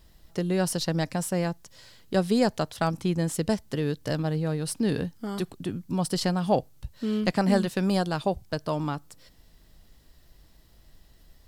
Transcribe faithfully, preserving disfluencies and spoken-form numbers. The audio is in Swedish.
Det löser sig, men jag kan säga att jag vet att framtiden ser bättre ut än vad det gör just nu. Ja. Du, du måste känna hopp. Mm. Jag kan hellre förmedla hoppet om att